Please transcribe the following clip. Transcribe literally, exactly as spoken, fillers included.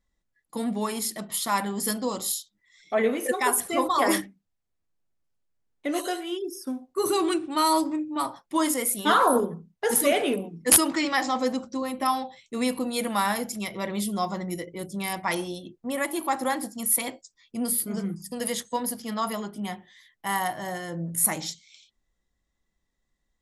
comboios a puxar os andores. Olha, eu isso Por acaso correu mal. Eu nunca vi isso. Correu muito mal, muito mal. Pois é assim. Mal? A eu sério? Sou, eu sou um bocadinho mais nova do que tu, então eu ia com a minha irmã, eu, tinha, eu era mesmo nova na vida, eu tinha, pai, minha irmã tinha quatro anos, eu tinha sete, e na uhum. segunda vez que fomos eu tinha nove, ela tinha uh, uh, seis.